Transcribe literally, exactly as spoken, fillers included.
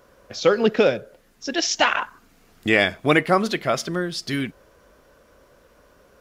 I certainly could. So just stop. Yeah. When it comes to customers, dude,